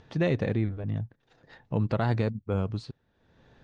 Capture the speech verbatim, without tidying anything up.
ابتدائي تقريبا يعني. قمت رايح جايب بص